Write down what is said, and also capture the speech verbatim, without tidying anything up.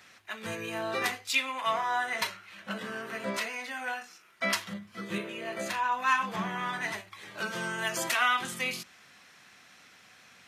And maybe I'll let you on it, a little bit dangerous. But baby, that's how I want it, a little less conversation.